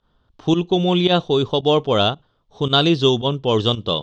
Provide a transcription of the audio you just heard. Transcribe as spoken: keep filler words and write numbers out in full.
ফুলকুমলীয়া শৈশৱৰ পৰা সোণালী যৌৱন পৰ্যন্ত